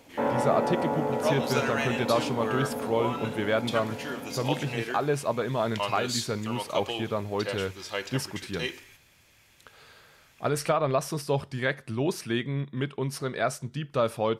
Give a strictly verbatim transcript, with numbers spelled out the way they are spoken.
dieser Artikel publiziert wird, dann könnt ihr da schon mal durchscrollen und wir werden dann vermutlich nicht alles, aber immer einen Teil dieser News auch hier dann heute diskutieren. Alles klar, dann lasst uns doch direkt loslegen mit unserem ersten Deep Dive heute.